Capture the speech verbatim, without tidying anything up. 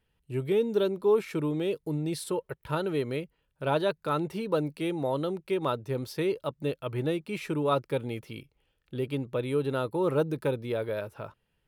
युगेंद्रन को शुरू में उन्नीस सौ अट्ठानवे में राजा कांथीबन के मौनम के माध्यम से अपने अभिनय की शुरुआत करनी थी, लेकिन परियोजना को रद्द कर दिया गया था।